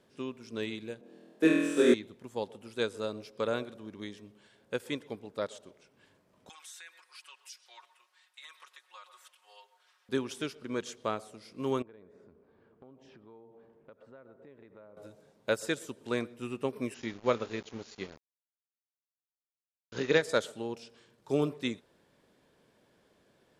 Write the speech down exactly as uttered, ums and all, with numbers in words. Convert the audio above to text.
estudos na ilha, tendo saído por volta dos dez anos para Angra do Heroísmo, a fim de completar estudos. Como sempre gostou de desporto, e em particular do futebol, deu os seus primeiros passos no Angrense, onde chegou, apesar da tenra idade, a ser suplente do tão conhecido guarda-redes Maciel. Regressa às Flores com o antigo